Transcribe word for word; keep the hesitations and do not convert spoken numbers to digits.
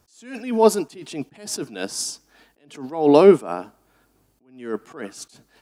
Certainly wasn't teaching passiveness and to roll over when you're oppressed.